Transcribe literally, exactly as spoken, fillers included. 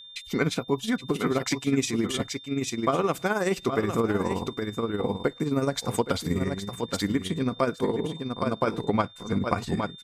συγκεκριμένες απόψεις για το πώς πρέπει να ξεκινήσει η λήψη. Παρ' όλα αυτά έχει το περιθώριο ο παίκτης να αλλάξει τα φώτα στη λήψη και να πάρει το κομμάτι. Δεν υπάρχει.